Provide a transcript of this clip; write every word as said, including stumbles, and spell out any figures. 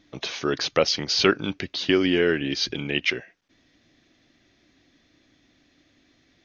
for expressing certain peculiarities in nature.